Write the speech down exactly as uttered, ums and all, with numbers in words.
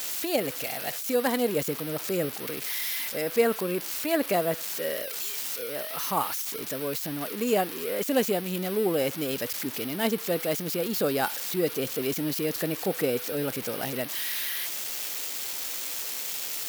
pelkäävät. Se on vähän eri asia kuin olla pelkuri. Pelkuri pelkäävät haasteita, voisi sanoa. Liian sellaisia, mihin ne luulee, että ne eivät kykene. Naiset pelkää sellaisia isoja työtehtäviä, sellaisia, jotka ne kokee, että jollakin tuolla heidän